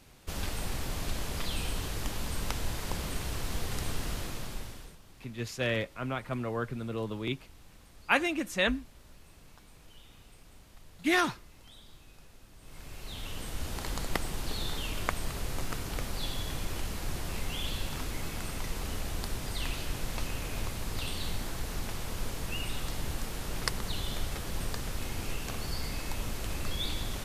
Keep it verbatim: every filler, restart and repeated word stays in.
Can just say, I'm not coming to work in the middle of the week. I think it's him. Yeah.